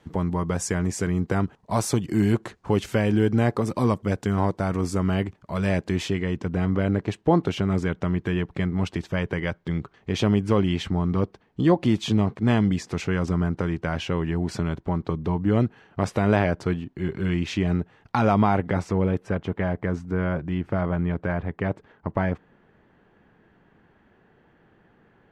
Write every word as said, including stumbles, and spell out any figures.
pontból beszélni szerintem. Az, hogy ők hogy fejlődnek, az alapvetően határozza meg a lehetőségeit a Denvernek, és pontosan azért, amit egyébként most itt fejtegettünk, és amit Zoli is mondott, Jokicnak nem biztos, hogy az a mentalitása, hogy huszonöt pontot dobjon, aztán lehet, hogy ő, ő is ilyen a la Marc Gasol egyszer csak elkezdi felvenni a terheket a pálya.